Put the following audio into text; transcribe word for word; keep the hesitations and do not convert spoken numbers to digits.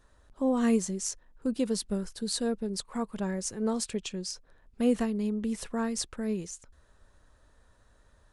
O Isis, who givest birth to serpents, crocodiles, and ostriches, may thy name be thrice praised.